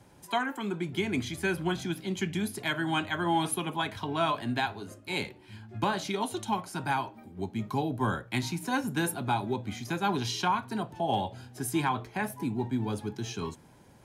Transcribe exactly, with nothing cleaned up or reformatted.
Started from the beginning. She says when she was introduced to everyone, everyone was sort of like, hello, and that was it. But she also talks about Whoopi Goldberg, and she says this about Whoopi. She says, I was shocked and appalled to see how testy Whoopi was with the shows.